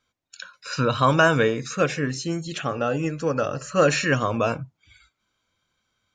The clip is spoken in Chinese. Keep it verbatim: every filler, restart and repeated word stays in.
此航班为测试新机场的运作的测试航班。